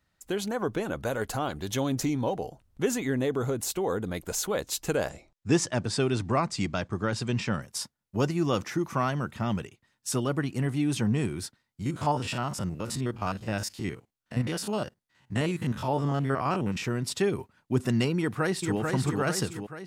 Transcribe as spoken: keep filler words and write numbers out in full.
There's never been a better time to join T-Mobile. Visit your neighborhood store to make the switch today. This episode is brought to you by Progressive Insurance. Whether you love true crime or comedy, celebrity interviews or news, you call the shots on what's in your podcast queue. And guess what? Now you can call them on your auto insurance too with the Name Your Price tool from Progressive.